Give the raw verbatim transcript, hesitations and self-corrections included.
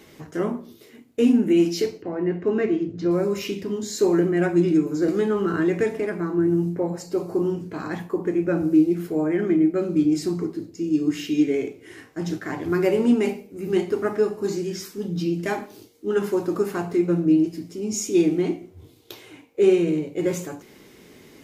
E invece poi nel pomeriggio è uscito un sole meraviglioso, e meno male, perché eravamo in un posto con un parco per i bambini fuori, almeno i bambini sono potuti uscire a giocare. Magari mi met- vi metto proprio così di sfuggita una foto che ho fatto ai bambini tutti insieme, e- ed è stato